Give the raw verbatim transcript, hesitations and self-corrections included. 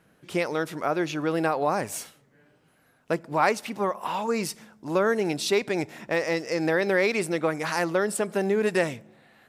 you can't learn from others, you're really not wise. Like, wise people are always learning and shaping, and, and, and they're in their eighties, and they're going, I learned something new today.